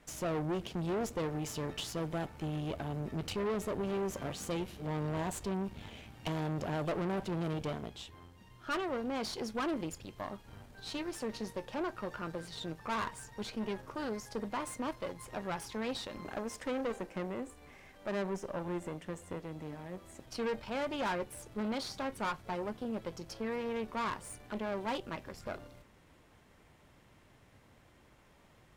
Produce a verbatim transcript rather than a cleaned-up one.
so we can use their research so that the um, materials that we use are safe, long-lasting, and uh, that we're not doing any damage. Hannah Ramesh is one of these people. She researches the chemical composition of glass, which can give clues to the best methods of restoration. I was trained as a chemist, but I was always interested in the arts. To repair the arts, Ramesh starts off by looking at the deteriorated glass under a light microscope.